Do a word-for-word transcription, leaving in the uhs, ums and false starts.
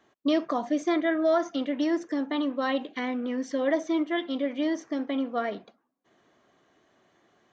New Coffee Central was introduced company-wide and New Soda Central introduced company-wide.